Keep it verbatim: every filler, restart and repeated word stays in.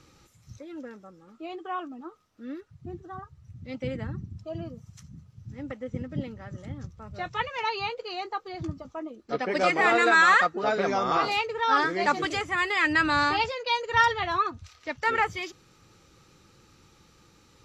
చేయను ఏంటి problem madam ఏంటి ప్రాబ్లం ఏం తెలీదా తెలీదు ఏం పెద్ద చిన్నపిల్ల ఏం కాదులే చెప్పండి మేడం ఏంటి ఏం తప్పు చేసినా చెప్పండి తప్పు చేసావా తప్పు చేసావని అన్నామా స్టేషన్ కి ఎందుకు రావాలి మేడం చెప్తా మేడం స్టేషన్